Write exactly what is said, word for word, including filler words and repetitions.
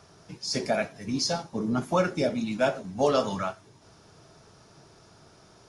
Se caracteriza por una fuerte habilidad voladora.